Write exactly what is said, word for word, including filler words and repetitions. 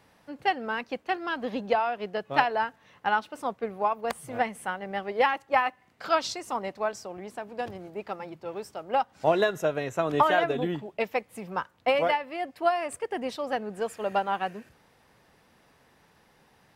Tellement, qui est tellement de rigueur et de ouais. talent. Alors, je ne sais pas si on peut le voir. Voici ouais. Vincent, le merveilleux. Il a, il a accroché son étoile sur lui. Ça vous donne une idée comment il est heureux, cet homme-là. On l'aime, ça, Vincent. On est fiers de lui. Beaucoup, effectivement. Et ouais. David, toi, est-ce que tu as des choses à nous dire sur le bonheur ado?